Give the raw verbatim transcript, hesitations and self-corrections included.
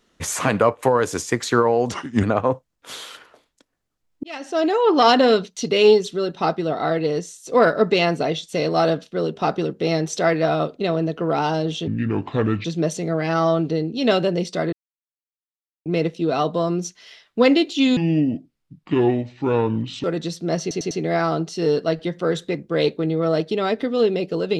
signed up for as a six-year-old, you know? Yeah, so I know a lot of today's really popular artists, or or bands, I should say, a lot of really popular bands started out, you know, in the garage and, you know, kind of just messing around. And, you know, then they started, made a few albums. When did you go from sort of just messing around to like your first big break when you were like, you know, I could really make a living